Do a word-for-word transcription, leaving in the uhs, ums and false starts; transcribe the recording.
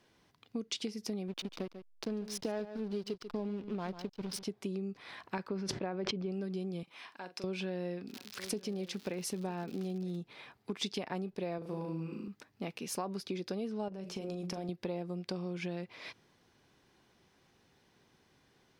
Určite si to nevyčítajte. Ten vzťah s dieťatkom máte proste tým, ako sa správate dennodenne. A to, že chcete niečo pre seba, není určite ani prejavom nejakej slabosti, že to nezvládate, není to ani prejavom toho, že